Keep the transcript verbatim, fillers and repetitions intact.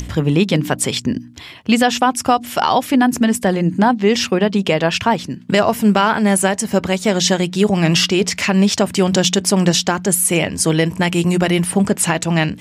Privilegien verzichten. Lisa Schwarzkopf, auch Finanzminister Lindner will Schröder die Gelder streichen. Wer offenbar an der Seite verbrecherischer Regierungen steht, kann nicht auf die Unterstützung des Staates zählen, so Lindner gegenüber den Funke-Zeitungen.